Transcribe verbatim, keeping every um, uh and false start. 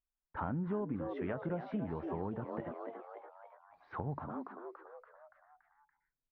誕生日の主役らしい装いだって。そうかな。